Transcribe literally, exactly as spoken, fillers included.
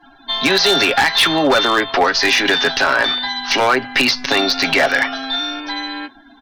Using the actual weather reports issued at the time, Floyd pieced things together.